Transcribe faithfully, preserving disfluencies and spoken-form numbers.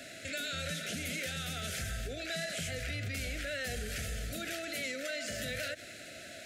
نار الكياس وما الحبيب مالو